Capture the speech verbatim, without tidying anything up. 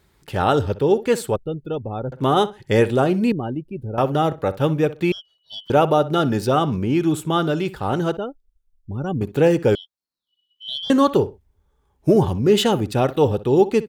ખ્યાલ હતો કે સ્વતંત્ર ભારતમાં એરલાઇનની માલિકી ધરાવનાર પ્રથમ વ્યક્તિ હૈદરાબાદના નિઝામ મીર ઉસ્માન અલી ખાન હતા? મારા મિત્રએ કહ્યું, નહોતો. હું હંમેશા વિચારતો હતો કે